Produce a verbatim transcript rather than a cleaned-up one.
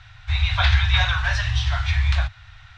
Maybe if I drew the other resident structure, you'd have